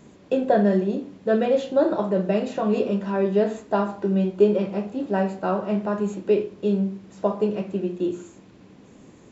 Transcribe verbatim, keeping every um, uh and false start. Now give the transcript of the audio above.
internally the management of the bank strongly encourages staff to maintain an active lifestyle and participate in sporting activities